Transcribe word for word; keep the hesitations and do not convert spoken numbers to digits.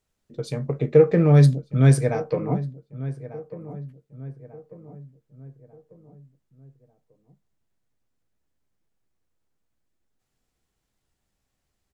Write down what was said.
situación, porque creo que no es, no es grato, ¿no? No es grato, ¿no? No es grato, ¿no? No es grato, ¿no? No es grato, ¿no?